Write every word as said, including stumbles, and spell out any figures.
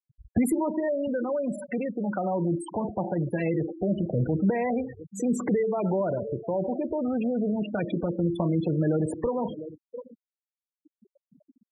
E se você ainda não é inscrito no canal do desconto passagens aéreas ponto com ponto b r, se inscreva agora, pessoal, porque todos os dias a gente está aqui passando somente as melhores promoções.